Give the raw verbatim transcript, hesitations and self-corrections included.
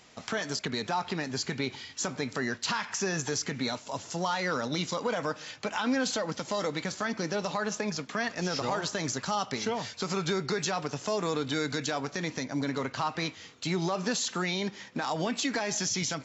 a print, this could be a document, this could be something for your taxes, this could be a, a flyer, a leaflet, whatever. But I'm going to start with the photo because, frankly, they're the hardest things to print and they're sure. the hardest things to copy. Sure. So if it'll do a good job with the photo, it'll do a good job with anything. I'm going to go to copy. Do you love this screen? Now, I want you guys to see something.